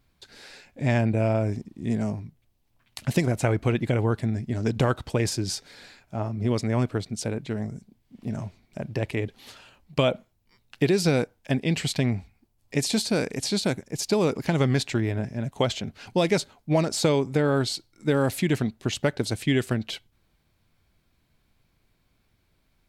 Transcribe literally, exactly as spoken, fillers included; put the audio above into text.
And, uh, you know, I think that's how he put it. You got to work in the, you know, the dark places. Um, he wasn't the only person that said it during, you know, that decade, but it is a, an interesting, it's just a, it's just a, it's still a kind of a mystery and a, and a question. Well, I guess one, so there are, there are a few different perspectives, a few different